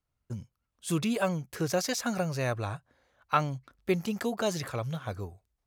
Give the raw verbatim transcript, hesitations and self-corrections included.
जुदि आं थोजासे सांग्रां जायाब्ला, आं पेन्टिंखौ गाज्रि खालामनो हागौ।